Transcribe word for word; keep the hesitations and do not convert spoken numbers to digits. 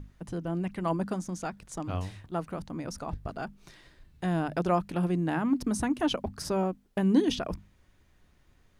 tiden. Necronomicon som sagt, som ja. Lovecraft var med och skapade. Uh, ja, Dracula har vi nämnt, men sen kanske också en ny shout.